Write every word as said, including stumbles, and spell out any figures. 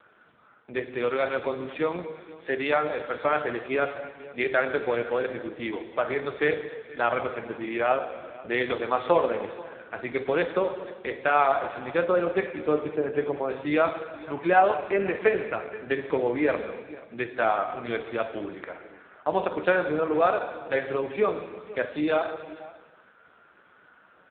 de este órgano de conducción serían personas elegidas directamente por el Poder Ejecutivo, perdiéndose la representatividad de los demás órdenes. Así que por esto está el sindicato de Aerotec y todo el P C N T, como decía, nucleado en defensa del cogobierno de esta universidad pública. Vamos a escuchar en primer lugar la introducción que hacía